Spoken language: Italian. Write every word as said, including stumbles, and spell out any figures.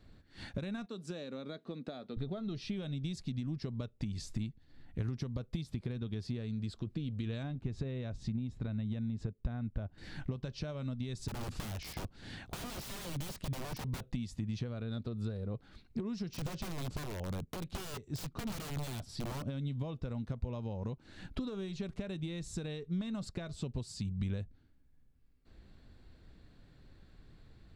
Renato Zero ha raccontato che quando uscivano i dischi di Lucio Battisti, e Lucio Battisti credo che sia indiscutibile, anche se a sinistra negli anni settanta lo tacciavano di essere un fascio, quando uscivano i dischi di Lucio Battisti, diceva Renato Zero, Lucio ci faceva un favore, perché siccome era il massimo e ogni volta era un capolavoro, tu dovevi cercare di essere meno scarso possibile.